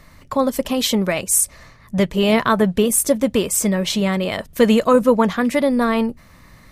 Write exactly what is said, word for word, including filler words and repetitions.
qualification race. The pair are the best of the best in Oceania for the over one hundred nine